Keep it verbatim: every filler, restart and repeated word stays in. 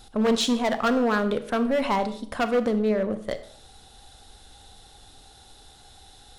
and when she had unwound it from her head, he covered the mirror with it.